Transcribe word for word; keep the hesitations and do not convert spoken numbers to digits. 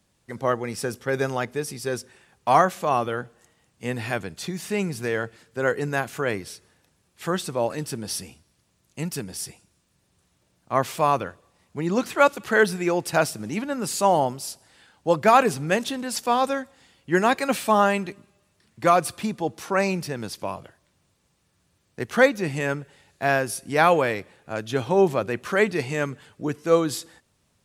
Second part, when he says pray then like this, he says, Our Father in heaven. Two things there that are in that phrase. First of all, intimacy. Intimacy. Our Father. When you look throughout the prayers of the Old Testament, even in the Psalms, while God has mentioned his Father, you're not going to find God's people praying to him as Father. They prayed to him as Yahweh, uh, Jehovah. They prayed to him with those